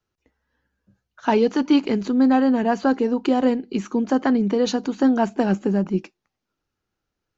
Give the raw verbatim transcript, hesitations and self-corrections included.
Jaiotzetik entzumenaren arazoak eduki arren, hizkuntzatan interesatu zen gazte-gaztetatik.